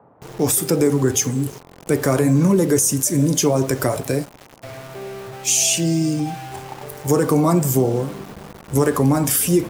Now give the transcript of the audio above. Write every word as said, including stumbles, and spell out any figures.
o sută de rugăciuni pe care nu le găsiți în nicio altă carte și vă recomand vouă, vă recomand fie